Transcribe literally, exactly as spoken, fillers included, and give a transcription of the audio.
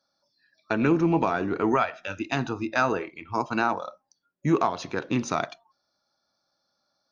An automobile will arrive at the end of the alley in half an hour. You ought to get inside.